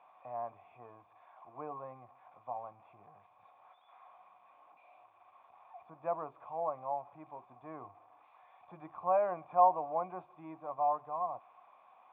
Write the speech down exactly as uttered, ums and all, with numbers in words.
and his willing volunteers. So Deborah is calling all people to do, to declare and tell the wondrous deeds of our God.